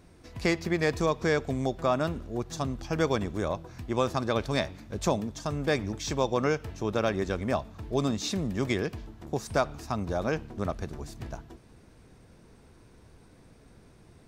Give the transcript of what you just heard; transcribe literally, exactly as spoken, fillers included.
케이티비 네트워크의 공모가는 오천팔백 원이고요. 이번 상장을 통해 총 천백육십억 원을 조달할 예정이며 오는 십육 일 코스닥 상장을 눈앞에 두고 있습니다.